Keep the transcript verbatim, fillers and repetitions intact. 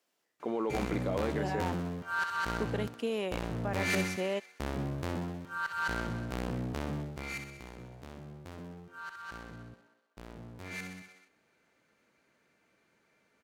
como lo complicado de crecer. ¿Tú crees que para crecer